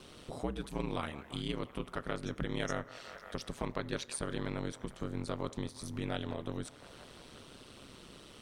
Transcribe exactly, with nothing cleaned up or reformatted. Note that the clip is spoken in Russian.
уходит в онлайн. И вот тут как раз для примера то, что Фонд поддержки современного искусства «Винзавод» вместе с Биеннале молодого искусства